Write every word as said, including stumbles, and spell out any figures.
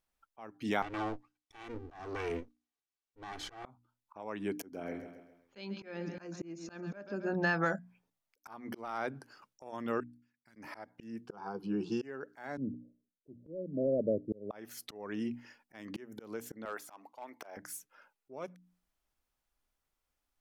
or piano and ballet. Masha, how are you today? Thank you, Aziz. I'm better than ever. I'm glad, honored, and happy to have you here and to share more about your life story and give the listener some context. What